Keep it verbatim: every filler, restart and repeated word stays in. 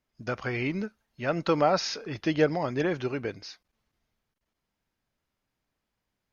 D'après Rind, Jan Thomas est également un élève de Rubens.